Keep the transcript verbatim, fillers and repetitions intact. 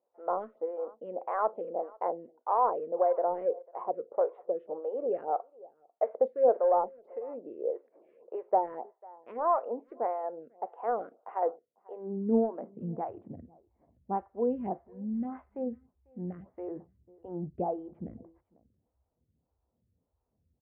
smarter in, in our team and, and I, in the way that I have approached social media, especially over the last two years, is that our Instagram account has enormous engagement. Like, we have massive, massive engagement.